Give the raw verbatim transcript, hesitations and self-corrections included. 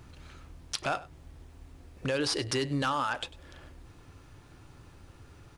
Uh, notice it did not